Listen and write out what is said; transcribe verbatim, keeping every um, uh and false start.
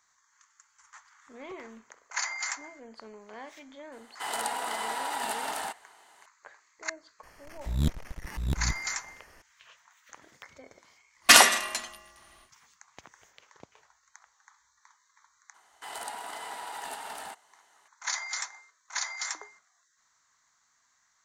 Man, I'm having some wacky jumps. That's cool. Okay.